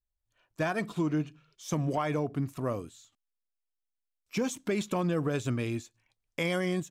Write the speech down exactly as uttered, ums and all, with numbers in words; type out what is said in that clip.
That included some wide open throws. Just based on their resumes, Arians